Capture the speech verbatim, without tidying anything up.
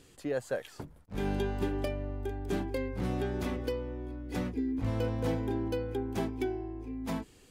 T S X.